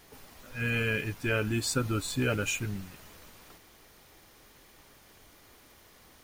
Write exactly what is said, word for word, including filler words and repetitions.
et était allé s'adosser à la cheminée.